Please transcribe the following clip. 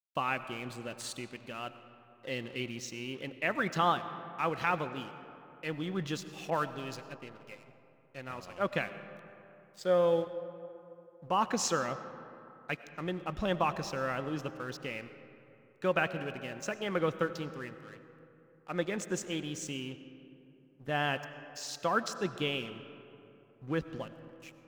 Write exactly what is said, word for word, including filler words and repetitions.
five games of that stupid god in A D C, and every time I would have a lead, and we would just hard lose it at the end of the game. And I was like, okay, so Bakasura, I, I'm in, I'm playing Bakasura. I lose the first game, go back and do it again. Second game, I go thirteen three and three. I'm against this A D C that starts the game with Blood Rage.